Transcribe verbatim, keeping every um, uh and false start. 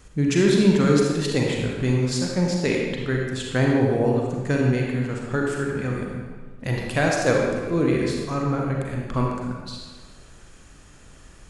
New Jersey enjoys the distinction of being the second state to break the stranglehold of the gun makers of Hartford and Ilium, and to cast out the odious automatic and pump guns.